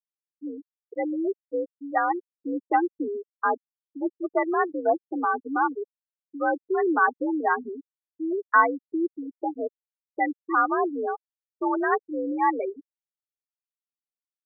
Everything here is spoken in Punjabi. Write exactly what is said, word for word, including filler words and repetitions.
ਰਮੇਸ਼ ਦੇ ਨਾਲ ਨਿਸ਼ੰਕ ਨੇ ਅੱਜ ਵਿਸ਼ਵਕਰਮਾ ਦਿਵਸ ਸਮਾਗਮਾਂ ਵਿੱਚ ਵਰਚੁਅਲ ਮਾਧਿਅਮ ਰਾਹੀਂ ਈ ਆਈ ਸੀ ਟੀ ਸਹਿਤ ਸੰਸਥਾਵਾਂ ਦੀਆਂ ਸੋਲਾਂ ਸ਼੍ਰੇਣੀਆਂ ਲਈ